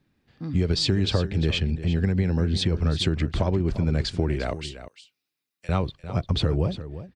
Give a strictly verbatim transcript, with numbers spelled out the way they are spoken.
you have a serious heart condition, and you're going to be in emergency open heart surgery probably within the next forty-eight hours. And I was, I'm sorry, what?